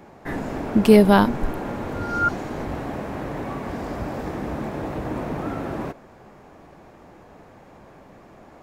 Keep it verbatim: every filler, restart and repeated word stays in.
give up,